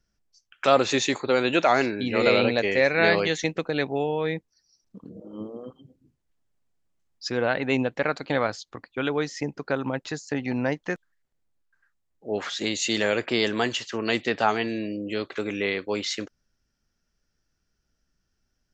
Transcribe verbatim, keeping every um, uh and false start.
Claro, sí, sí, justamente yo también, Y yo la de verdad que le Inglaterra yo doy. siento que le voy, mm, sí, ¿verdad? Y de Inglaterra, ¿tú a quién le vas? Porque yo le voy, siento que al Manchester United. Uf, sí, sí, la verdad que el Manchester United también yo creo que le voy siempre.